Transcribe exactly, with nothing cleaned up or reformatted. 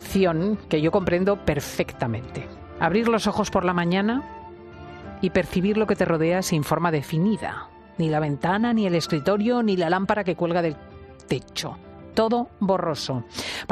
acción que yo comprendo perfectamente. Abrir los ojos por la mañana y percibir lo que te rodea sin forma definida. Ni la ventana, ni el escritorio, ni la lámpara que cuelga del techo. Todo borroso.